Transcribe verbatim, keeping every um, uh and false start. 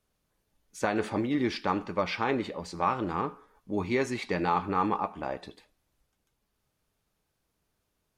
Seine Familie stammte wahrscheinlich aus Varna, woher sich der Nachname ableitet.